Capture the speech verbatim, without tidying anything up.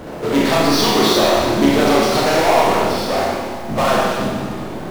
becomes a superstar because of